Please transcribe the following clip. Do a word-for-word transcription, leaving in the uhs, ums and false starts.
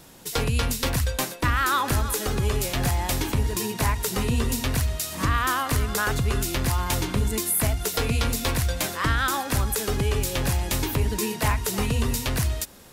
I want to live and feel to be back to me. I'll live my dream while music set me free. I want to live and feel to be back to me.